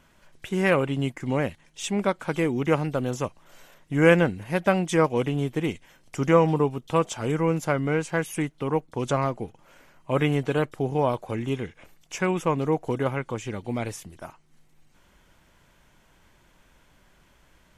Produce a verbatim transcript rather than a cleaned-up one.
피해 어린이 규모에 심각하게 우려한다면서 유엔은 해당 지역 어린이들이 두려움으로부터 자유로운 삶을 살 수 있도록 보장하고 어린이들의 보호와 권리를 최우선으로 고려할 것이라고 말했습니다.